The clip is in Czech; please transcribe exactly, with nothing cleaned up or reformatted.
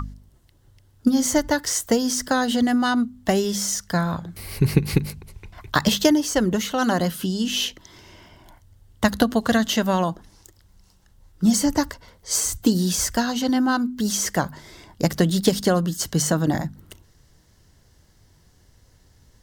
Mně se tak stejská, že nemám pejska. A ještě než jsem došla na refíš, tak to pokračovalo. Mně se tak stýská, že nemám píska. Jak to dítě chtělo být spisovné.